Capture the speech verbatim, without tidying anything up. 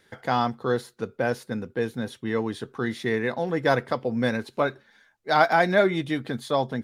com, Chris, the best in the business. We always appreciate it. Only got a couple minutes, but I, I know you do consulting